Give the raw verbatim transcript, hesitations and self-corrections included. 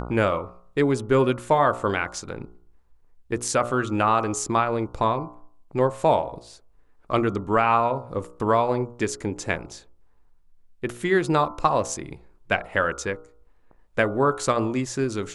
No, it was builded far from accident. It suffers not in smiling pomp, nor falls under the brow of thralling discontent. It fears not policy, that heretic, that works on leases of